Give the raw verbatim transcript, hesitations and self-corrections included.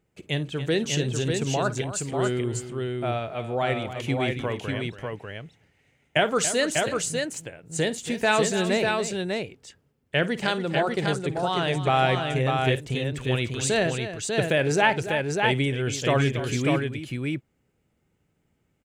interventions, interventions into markets, into markets through, through uh, a variety uh, of Q E programs. Q E programs. Ever, ever since ever then, since then, since two thousand eight, every time every, the market time has the declined market by ten, fifteen, twenty percent, the Fed is active. The Fed is active. They've either started the Q E